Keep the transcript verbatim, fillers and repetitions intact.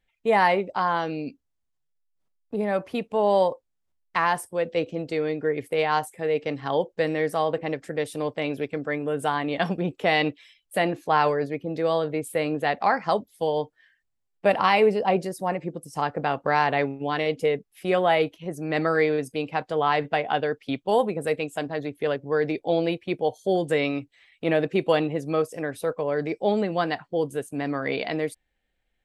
Yeah. I, um, you know, people ask what they can do in grief. They ask how they can help. And there's all the kind of traditional things. We can bring lasagna, we can send flowers, we can do all of these things that are helpful. But I was, I just wanted people to talk about Brad. I wanted to feel like his memory was being kept alive by other people, because I think sometimes we feel like we're the only people holding, you know, the people in his most inner circle are the only one that holds this memory. And there's